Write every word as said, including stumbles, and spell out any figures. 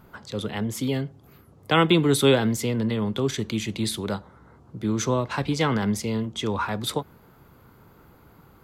叫做 M C N。 当然并不是所有 M C N 的内容都是低质低俗的，比如说 Papi 酱的 M C N 就还不错。